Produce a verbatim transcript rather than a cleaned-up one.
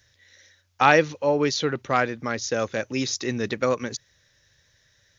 I've always sort of prided myself, at least in the development